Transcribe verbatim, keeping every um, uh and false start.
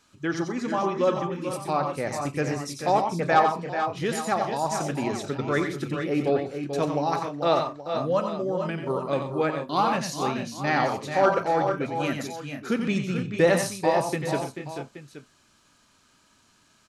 There's a reason why we love doing these podcasts, because it's talking about just how awesome it is for the Braves to be able to lock up one more member of what, honestly, now it's hard to argue against, could be the best offensive